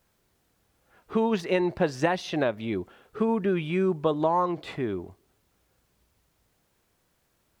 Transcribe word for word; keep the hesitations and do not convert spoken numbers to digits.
Who's in possession of you? Who do you belong to?